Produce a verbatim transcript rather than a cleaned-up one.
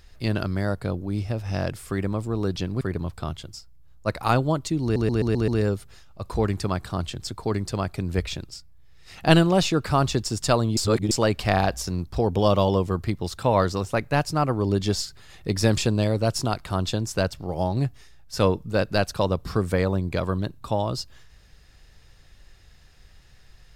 in America, we have had freedom of religion with freedom of conscience. Like, I want to live, live, live according to my conscience, according to my convictions. And unless your conscience is telling you to slay cats and pour blood all over people's cars, it's like, that's not a religious exemption there. That's not conscience. That's wrong. So that that's called a prevailing government cause.